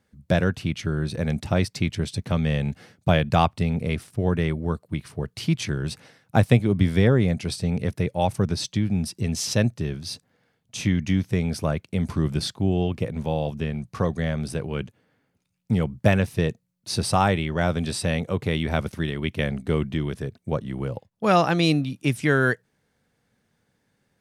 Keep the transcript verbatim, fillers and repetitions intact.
better teachers and entice teachers to come in by adopting a four-day work week for teachers. I think it would be very interesting if they offer the students incentives to do things like improve the school, get involved in programs that would, you know, benefit society rather than just saying, okay, you have a three-day weekend, go do with it what you will. Well, I mean, if you're